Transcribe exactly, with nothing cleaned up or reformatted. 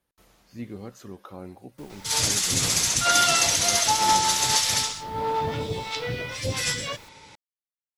Sie gehört zur lokalen Gruppe und ist eine